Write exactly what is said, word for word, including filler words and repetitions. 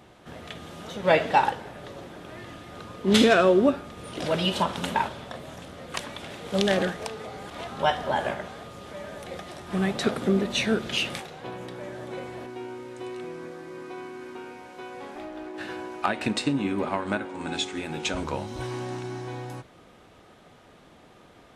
To write God. No. What are you talking about? The letter. What letter? One I took from the church. I continue our medical ministry in the jungle.